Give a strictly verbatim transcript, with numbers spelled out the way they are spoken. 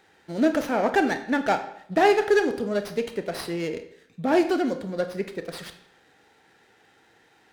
もうなんかさ、わかんない。なんか、大学でも友達できてたし、バイトでも友達できてたし、